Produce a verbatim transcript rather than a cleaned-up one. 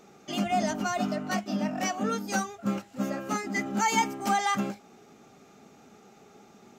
Libre la fábrica, el patio y la revolución.